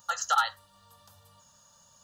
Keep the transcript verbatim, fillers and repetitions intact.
I just died.